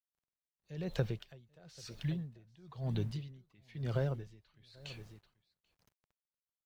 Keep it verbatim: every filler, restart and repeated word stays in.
Elle est avec Aïtas l'une des deux grandes divinités funéraires des Étrusques.